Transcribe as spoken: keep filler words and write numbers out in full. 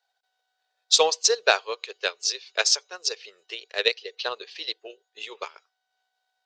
Son style baroque tardif a certaines affinités avec les plans de Filippo Juvarra.